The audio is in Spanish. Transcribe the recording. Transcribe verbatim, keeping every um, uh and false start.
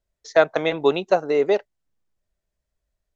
sean también bonitas de ver.